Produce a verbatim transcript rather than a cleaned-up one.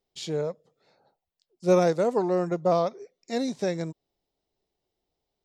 that I've ever learned about anything in